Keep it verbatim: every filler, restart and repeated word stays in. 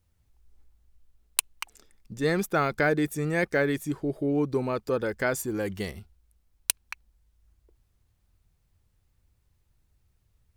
Jamestown kadeti nye kadeti xoxowo domato ɖeka si le gɛ.